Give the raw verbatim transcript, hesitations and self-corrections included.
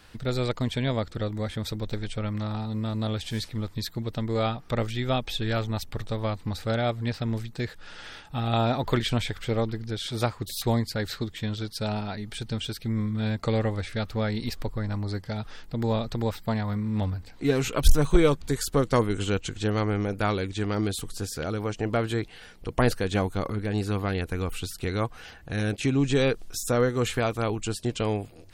Impreza zakończeniowa, która odbyła się w sobotę wieczorem na, na, na Leszczyńskim lotnisku, bo tam była prawdziwa, przyjazna, sportowa atmosfera w niesamowitych a, okolicznościach przyrody, gdyż zachód słońca i wschód księżyca i przy tym wszystkim kolorowe światła i, i spokojna muzyka. To była, to był wspaniały moment. Ja już abstrahuję od tych sportowych rzeczy, gdzie mamy medale, gdzie mamy sukcesy, ale właśnie bardziej to pańska działka organizowania tego wszystkiego. E, ci ludzie z całego świata uczestniczą